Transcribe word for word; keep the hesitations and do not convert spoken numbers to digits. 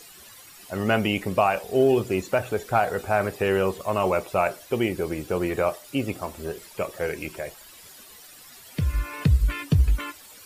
And remember, you can buy all of these specialist kite repair materials on our website, w w w dot easy composites dot co dot u k.